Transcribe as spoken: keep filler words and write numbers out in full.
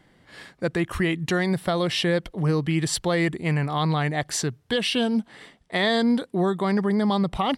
that they create during the fellowship will be displayed in an online exhibition, and we're going to bring them on the podcast